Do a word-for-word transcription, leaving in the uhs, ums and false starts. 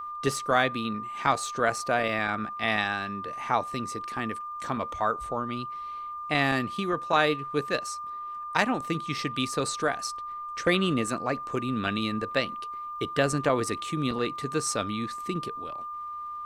describing how stressed I am and how things had kind of come apart for me. And he replied with this: I don't think you should be so stressed. Training isn't like putting money in the bank. It doesn't always accumulate to the sum you think it will.